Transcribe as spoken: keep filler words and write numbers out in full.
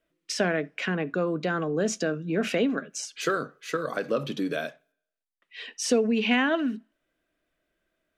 sort of kind of go down a list of your favorites. Sure, sure. I'd love to do that. So we have